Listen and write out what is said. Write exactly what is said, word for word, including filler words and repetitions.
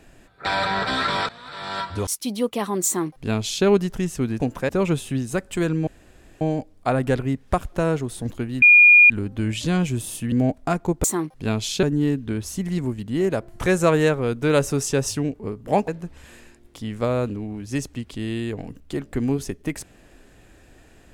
de Studio quarante-cinq. Bien, chères auditrices et auditeurs, je suis actuellement à la galerie Partage au centre-ville de Gien. Je suis accompagné, bien accompagné de Sylvie Vauvilliers, la trésorière de l'association euh, Branched, qui va nous expliquer en quelques mots cette exposition.